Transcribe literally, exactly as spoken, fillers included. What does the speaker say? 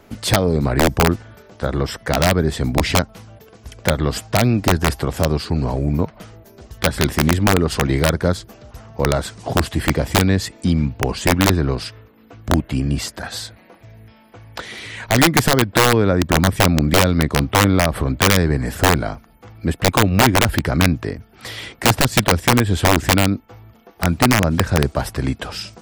echado de Mariupol, tras los cadáveres en Bucha, tras los tanques destrozados uno a uno, tras el cinismo de los oligarcas o las justificaciones imposibles de los putinistas. Alguien que sabe todo de la diplomacia mundial me contó en la frontera de Venezuela, me explicó muy gráficamente, que estas situaciones se solucionan ante una bandeja de pastelitos.